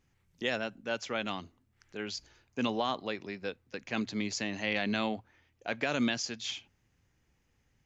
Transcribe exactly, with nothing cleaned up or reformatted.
Yeah, that that's right on. There's been a lot lately that that come to me saying, "Hey, I know I've got a message.